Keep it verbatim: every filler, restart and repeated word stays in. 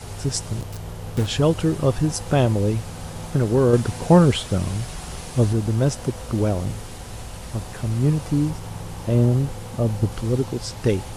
assistant, the shelter of his family, in a word, the cornerstone of the domestic dwelling, of communities, and of the political state.